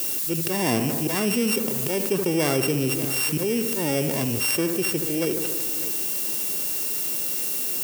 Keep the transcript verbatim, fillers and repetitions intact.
The dawn rises above the horizon as a snowy foam on the surface of the lake.